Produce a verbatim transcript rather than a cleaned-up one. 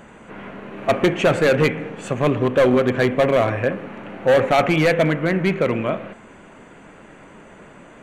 अपेक्षा से अधिक सफल होता हुआ दिखाई पड़ रहा है और साथ ही यह कमिटमेंट भी करूंगा